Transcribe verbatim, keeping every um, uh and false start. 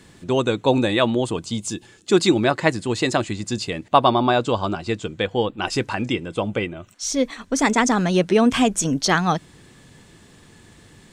很多的功能要摸索机制，究竟我们要开始做线上学习之前，爸爸妈妈要做好哪些准备或哪些盘点的装备呢？是，我想家长们也不用太紧张哦。